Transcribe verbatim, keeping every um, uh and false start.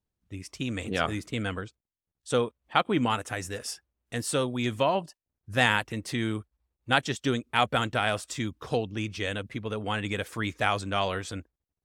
these teammates, yeah. these team members. So how can we monetize this? And so we evolved that into not just doing outbound dials to cold lead gen of people that wanted to get a free one thousand dollars and